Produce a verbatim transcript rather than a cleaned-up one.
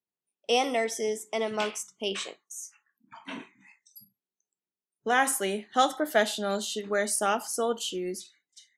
and nurses and amongst patients. Lastly, health professionals should wear soft-soled shoes